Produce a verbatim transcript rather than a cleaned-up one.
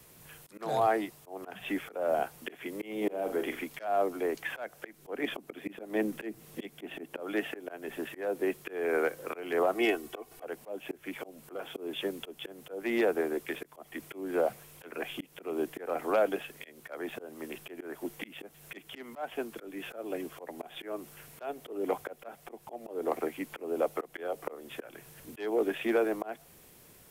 No claro. hay una cifra definida, verificable, exacta, y por eso precisamente es que se establece la necesidad de este relevamiento, para el cual se fija un plazo de ciento ochenta días desde que se constituya el registro de tierras rurales en cabeza del Ministerio de Justicia, que es quien va a centralizar la información tanto de los catastros como de los registros de la propiedad provinciales. Debo decir además